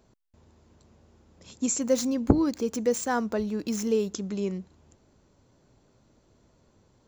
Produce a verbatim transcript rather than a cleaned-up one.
если даже не будет я тебя сам полью из лейки блин